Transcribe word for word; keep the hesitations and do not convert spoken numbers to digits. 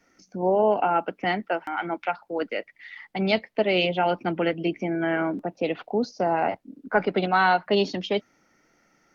большинство пациентов оно проходит. Некоторые жалуются на более длительную потерю вкуса. Как я понимаю, в конечном счете